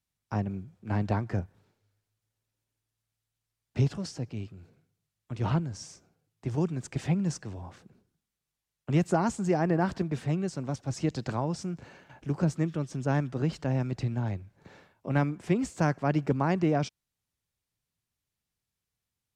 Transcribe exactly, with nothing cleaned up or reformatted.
einem Nein, danke. Petrus dagegen und Johannes, die wurden ins Gefängnis geworfen. Und jetzt saßen sie eine Nacht im Gefängnis und was passierte draußen? Lukas nimmt uns in seinem Bericht daher mit hinein. Und am Pfingsttag war die Gemeinde ja